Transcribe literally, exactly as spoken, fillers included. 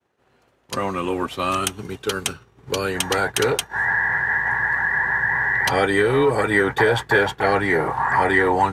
We're on the lower side. Let me turn the volume back up. Audio, audio test, test, audio. Audio one.